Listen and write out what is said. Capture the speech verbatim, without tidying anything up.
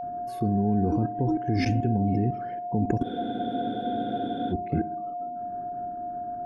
Sono, le rapport que j'ai demandé comporte... Ok.